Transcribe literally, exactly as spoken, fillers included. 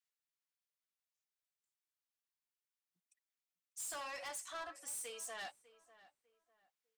So, as part of the Caesar